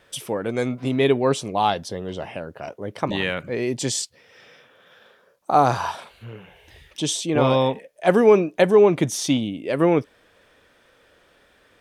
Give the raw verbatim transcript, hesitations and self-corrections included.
for it, and then he made it worse and lied, saying there's a haircut. Like, come on, yeah. it just, uh just you know, well, everyone, everyone could see everyone.